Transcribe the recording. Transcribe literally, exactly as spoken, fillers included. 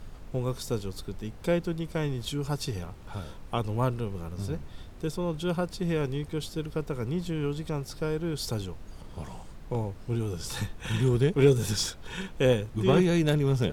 音楽スタジオを作っていっかいとにかいにじゅうはちへや、はい、あのワンルームがあるんですね、うん、でそのじゅうはちへや入居している方がにじゅうよじかん使えるスタジオ、あら、無料ですね。無料で無料です、ええ、奪い合いになりません。